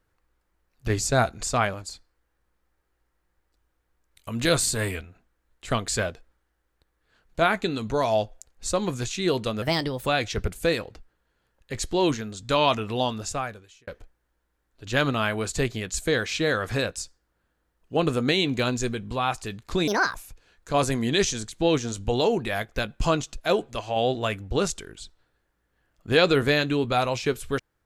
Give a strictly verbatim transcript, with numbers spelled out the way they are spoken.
They sat in silence. I'm just saying, Trunk said. Back in the brawl, some of the shields on the Vanduul flagship had failed. Explosions dotted along the side of the ship. The Gemini was taking its fair share of hits. One of the main guns had been blasted clean off, causing munitions explosions below deck that punched out the hull like blisters. The other Vanduul battleships were